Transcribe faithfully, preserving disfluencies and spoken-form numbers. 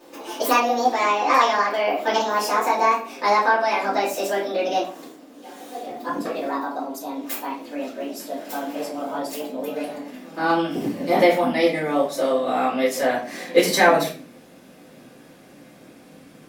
It's not me, but I, I like it a lot. We're, we're getting a lot of shots at that, at that power play, and I hope that it's, it's working during the game. Opportunity to wrap up the homestand back to three and three, to um, facing one of the hottest teams in the league right now. Um, yeah, they've won eight in a row, so um, it's a it's a challenge.